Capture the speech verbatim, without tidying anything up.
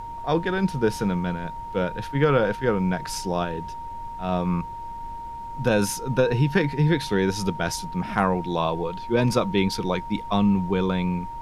I'll get into this in a minute, but if we go to if we go to next slide, um, there's the he picked he picks three. This is the best of them. Harold Larwood, who ends up being sort of like the unwilling